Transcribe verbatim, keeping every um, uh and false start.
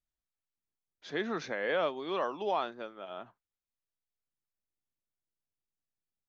谁是谁呀？我有点乱，现在。